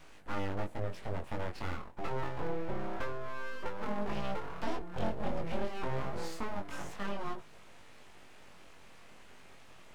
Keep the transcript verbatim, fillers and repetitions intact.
uh, with an extended for their child. And that bit in the video so exciting.